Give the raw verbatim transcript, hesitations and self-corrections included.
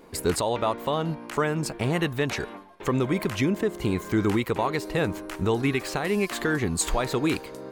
That's all about fun, friends, and adventure. From the week of June fifteenth through the week of August tenth, they'll lead exciting excursions twice a week.